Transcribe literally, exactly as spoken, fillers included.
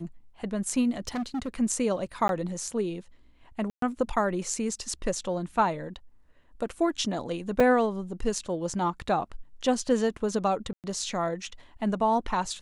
had been seen attempting to conceal a card in his sleeve, and one of the party seized his pistol and fired. But fortunately the barrel of the pistol was knocked up, just as it was about to be discharged, and the ball passed